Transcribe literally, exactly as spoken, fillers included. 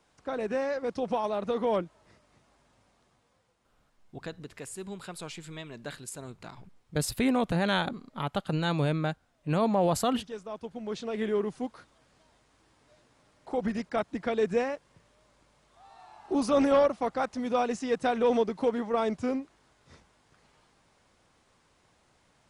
kalede ve top ağlarda gol. وكانت بتكسبهم خمسة وعشرين بالمية من الدخل السنوي بتاعهم. بس في نقطة هنا أعتقد إنها مهمة إن هو ما وصلش. Bir kez daha topun başına geliyor Ufuk. Kobe dikkatli kalede. Uzanıyor fakat müdahalesi yeterli olmadı Kobe Bryant'ın.